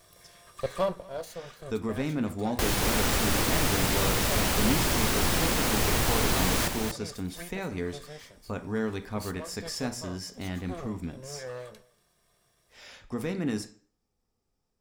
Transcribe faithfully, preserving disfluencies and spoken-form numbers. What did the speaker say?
The pump also includes... The gravamen of Walter's letters to the editor was, the newspaper frequently reported on the school system's failures, but rarely covered its successes and improvements. Gravamen is